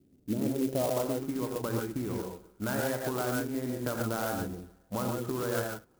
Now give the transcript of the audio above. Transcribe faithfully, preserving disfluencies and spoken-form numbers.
Nami nitawabariki wakubarikiwa, naye akulaaniye nitamlaani. Mwanzo sura ya